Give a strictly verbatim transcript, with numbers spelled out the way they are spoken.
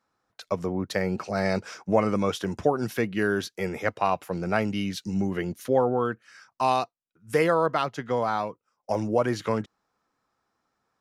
of the Wu-Tang Clan, one of the most important figures in hip-hop from the nineties moving forward. Uh, they are about to go out on what is going to